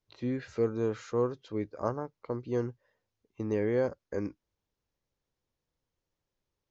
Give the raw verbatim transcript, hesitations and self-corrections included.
Two further shorts with Anna Campion in area and